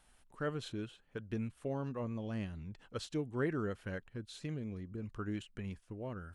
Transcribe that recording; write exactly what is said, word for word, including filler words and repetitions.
Crevices had been formed on the land. A still greater effect had seemingly been produced beneath the water.